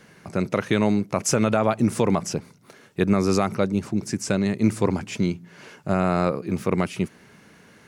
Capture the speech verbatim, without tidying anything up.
A ten trh jenom, ta cena dává informace. Jedna ze základních funkcí cen je informační. Uh, informační.